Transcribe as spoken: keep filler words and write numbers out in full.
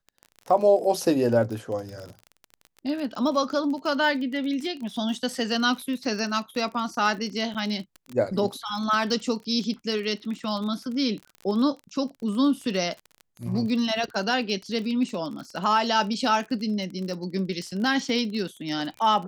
Tam o o seviyelerde şu an yani. Evet ama bakalım bu kadar gidebilecek mi? Sonuçta Sezen Aksu'yu Sezen Aksu yapan sadece hani Yani doksanlarda çok iyi hitler üretmiş olması değil. Onu çok uzun süre hı hı. bugünlere kadar getirebilmiş olması. Hala bir şarkı dinlediğinde bugün birisinden şey diyorsun yani. Aa